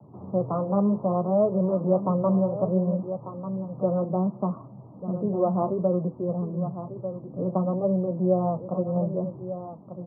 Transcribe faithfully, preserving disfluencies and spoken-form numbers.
saya tanam sore, ini dia tanam yang kering, dia tanam yang jangan basah. Nanti dua hari baru disiram, dua hari baru disiram. Tanamnya ini dia kering aja.